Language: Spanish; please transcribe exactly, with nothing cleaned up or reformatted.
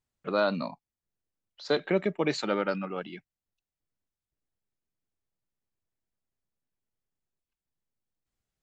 ¿Verdad? No. O sea, creo que por eso la verdad no lo haría.